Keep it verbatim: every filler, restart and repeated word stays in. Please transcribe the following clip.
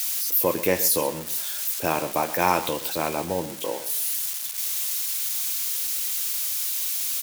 forgeson per vagado tra la mondo.